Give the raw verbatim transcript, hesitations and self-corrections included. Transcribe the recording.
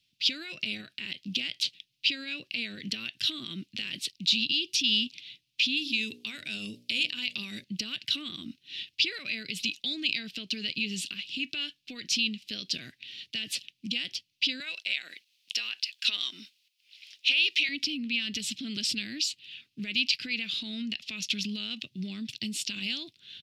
PuroAir at get puro air dot com. That's G E T P U R O A I R dot com. PuroAir is the only air filter that uses a HEPA fourteen filter. That's get puro air dot com. Hey, Parenting Beyond Discipline listeners. Ready to create a home that fosters love, warmth, and style?